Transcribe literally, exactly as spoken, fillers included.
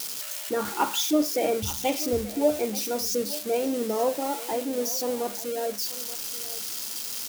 Nach Abschluss der entsprechenden Tour entschloss sich Manny Maurer, eigenes Songmaterial zu